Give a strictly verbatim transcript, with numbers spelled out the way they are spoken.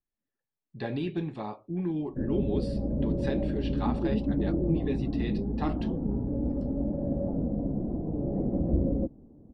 Daneben war Uno Lomus Dozent für Strafrecht an der Universität Tartu.